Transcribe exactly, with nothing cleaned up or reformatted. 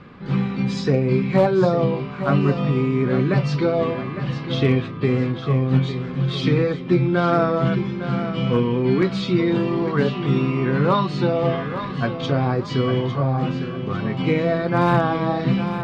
Say hello, I'm repeater, let's go. Shifting course, shifting now. Oh, it's you, repeater also. I tried so hard, but again I